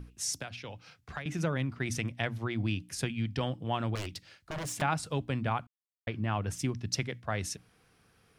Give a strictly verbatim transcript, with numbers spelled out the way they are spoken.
special. Prices are increasing every week, so you don't want to wait. Go to S A S Open dot com right now to see what the ticket price is.